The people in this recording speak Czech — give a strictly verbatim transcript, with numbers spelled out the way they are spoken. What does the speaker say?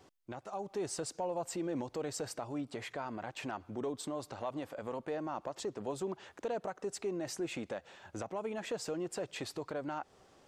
Nad auty se spalovacími motory se stahují těžká mračna. Budoucnost hlavně v Evropě má patřit vozům, které prakticky neslyšíte. Zaplaví naše silnice čistokrevná